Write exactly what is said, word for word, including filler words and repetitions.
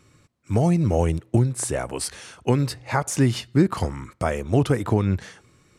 Moin moin und Servus und herzlich willkommen bei Motorikonen,